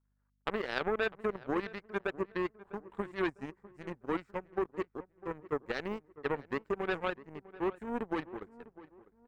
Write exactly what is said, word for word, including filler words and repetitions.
আমি এমন একজন বই বিক্রেতাকে পেয়ে খুব খুশি হয়েছি, যিনি বই সম্পর্কে অত্যন্ত জ্ঞানী এবং দেখে মনে হয় তিনি প্রচুর বই পড়েছেন।